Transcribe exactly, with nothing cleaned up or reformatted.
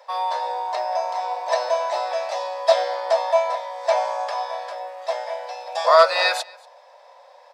What if